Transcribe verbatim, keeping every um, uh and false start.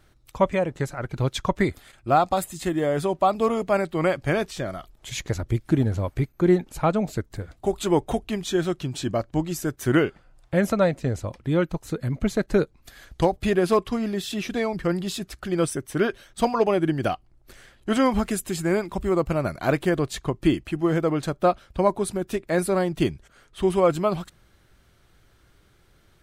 커피 아르케에서 아르케 더치 커피, 라 파스티체리아에서 판도르 파네토네 베네치아나, 주식회사 빅그린에서 빅그린 사 종 세트, 콕 집어 콕김치에서 김치 맛보기 세트를, 앤서 나인틴에서 리얼톡스 앰플 세트, 더필에서 토일리시 휴대용 변기 시트 클리너 세트를 선물로 보내드립니다. 요즘은 팟캐스트 시대는 커피보다 편안한 아르케 더치 커피, 피부의 해답을 찾다 더마 코스메틱 앤서 나인틴, 소소하지만 확